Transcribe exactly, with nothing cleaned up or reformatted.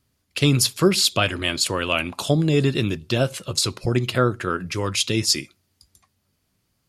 Kane's first Spider-Man storyline culminated in the death of supporting character George Stacy.